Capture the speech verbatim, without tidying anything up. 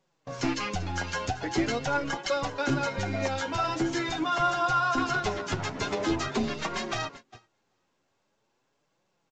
Te quiero tanto cada día más y más.